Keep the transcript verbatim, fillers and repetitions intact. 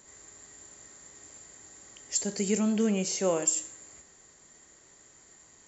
что ты ерунду несешь